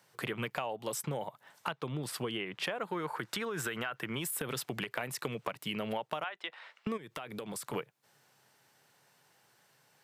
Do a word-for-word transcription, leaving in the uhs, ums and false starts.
керівника обласного, а тому своєю чергою хотіли зайняти місце в республіканському партійному апараті, ну і так до Москви.